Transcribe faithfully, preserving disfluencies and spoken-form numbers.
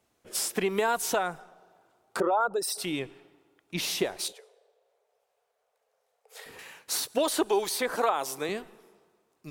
стремятся к радости и счастью. Способы у всех разные,